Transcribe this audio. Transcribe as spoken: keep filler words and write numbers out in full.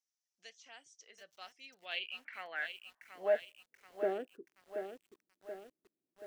The chest is a buffy white in color with dark, dark, dark